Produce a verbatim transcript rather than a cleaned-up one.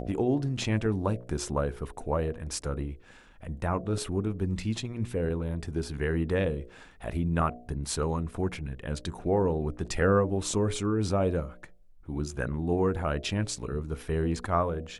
The old enchanter liked this life of quiet and study, and doubtless would have been teaching in Fairyland to this very day, had he not been so unfortunate as to quarrel with the terrible sorcerer Zidoc, who was then Lord High Chancellor of the Fairies' College.